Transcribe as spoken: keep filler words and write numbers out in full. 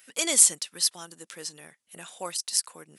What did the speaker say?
"Innocent," responded the prisoner, in a hoarse, discordant